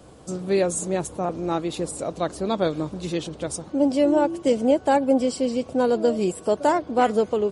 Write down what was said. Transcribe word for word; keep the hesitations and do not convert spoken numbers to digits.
Wyjazd z miasta na wieś jest atrakcją na pewno w dzisiejszych czasach. Będziemy aktywnie, tak, będzie się jeździć na lodowisko, tak, bardzo polubimy.